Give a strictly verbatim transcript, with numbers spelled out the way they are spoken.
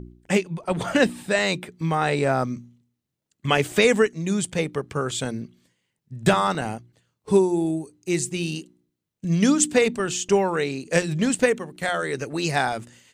Hey, I want to thank my um, my favorite newspaper person, Donna, who is the newspaper story, uh, newspaper carrier that we have